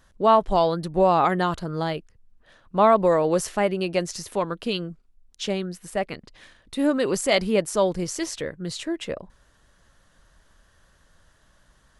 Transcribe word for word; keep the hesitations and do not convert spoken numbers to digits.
While Paul and Dubois are not unlike, Marlborough was fighting against his former king, James the Second, to whom it was said he had sold his sister, Miss Churchill.